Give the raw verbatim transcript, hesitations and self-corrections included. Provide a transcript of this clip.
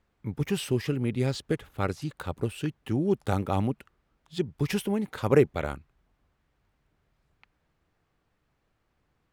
بہٕ چھس سوشل میڈیاہس پیٹھ فرضی خبرو سۭتۍ تیوٗت تنگ آمت ز بہٕ چھس نہٕ وۄنۍ خبرے پران۔